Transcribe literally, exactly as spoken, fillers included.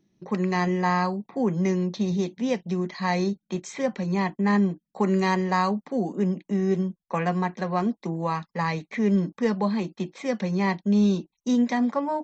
คนงานลาวผู้หนึ่งที่เฮ็ดเวียกอยู่ไทยติดเชื้อพยาธินั้นคนงานลาวผู้อื่นๆก็ระมัดระวังตัวหลายขึ้นเพื่อบ่ให้ติดเชื้อพยาธินี้อิงตามคำเว้า